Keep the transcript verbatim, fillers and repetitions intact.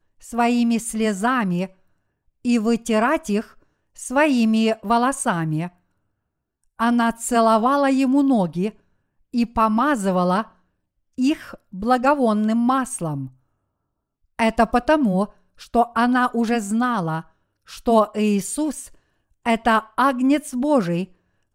своими слезами и вытирать их своими волосами. Она целовала ему ноги и помазывала их благовонным маслом. Это потому, что она уже знала, что Иисус – это Агнец Божий,